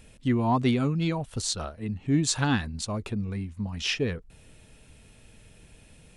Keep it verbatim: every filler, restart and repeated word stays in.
You are the only officer in whose hands I can leave my ship.